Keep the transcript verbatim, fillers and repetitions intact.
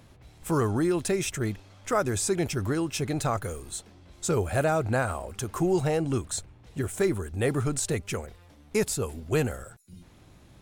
For a real taste treat, try their signature grilled chicken tacos. So head out now to Cool Hand Luke's, your favorite neighborhood steak joint. It's a winner.